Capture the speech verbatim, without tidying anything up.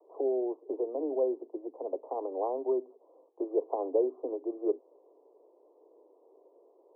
tools is in many ways it gives you kind of a common language, gives you a foundation, it gives you a